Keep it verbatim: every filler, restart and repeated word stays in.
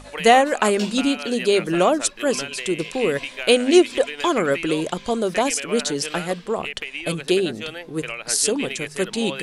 There I immediately gave large presents to the poor, and lived honorably upon the vast riches I had brought and gained with so much of fatigue.